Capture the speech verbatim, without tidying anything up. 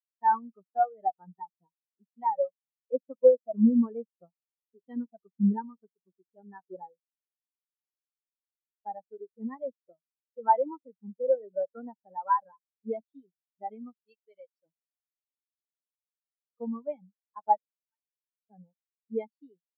está a un costado de la pantalla. Y claro, esto puede ser muy molesto si ya nos acostumbramos a su posición natural. Para solucionar esto, llevaremos el puntero del ratón hasta la barra, y allí, daremos clic derecho. Como ven, aparecen varias opciones, y allí,